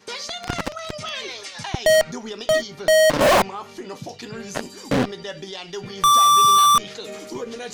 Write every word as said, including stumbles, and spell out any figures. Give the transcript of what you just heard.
Hey, the way me evil, I'm a free no fucking reason. When me there behind the wheels driving in a vehicle, when me not